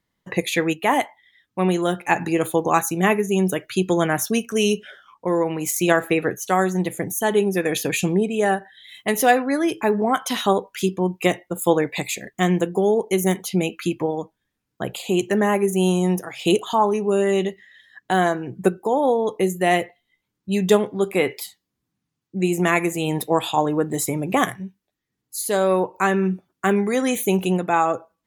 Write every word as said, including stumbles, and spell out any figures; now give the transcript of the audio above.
The picture we get when we look at beautiful glossy magazines like People and Us Weekly, or when we see our favorite stars in different settings or their social media. And so I really, I want to help people get the fuller picture. And the goal isn't to make people like hate the magazines or hate Hollywood. Um, the goal is that you don't look at these magazines or Hollywood the same again. So I'm, I'm really thinking about